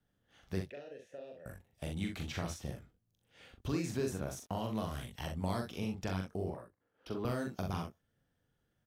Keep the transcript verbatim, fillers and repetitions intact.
That God is sovereign and you can trust Him. Please visit us online at mark inc dot org to learn about